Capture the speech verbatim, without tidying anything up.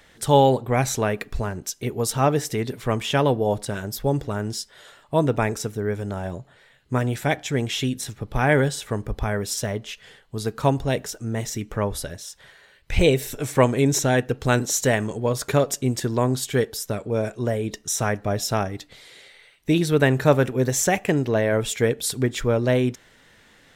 tall grass-like plant. It was harvested from shallow water and swamplands on the banks of the River Nile. Manufacturing sheets of papyrus from papyrus sedge was a complex, messy process. Pith from inside the plant stem was cut into long strips that were laid side by side. These were then covered with a second layer of strips which were laid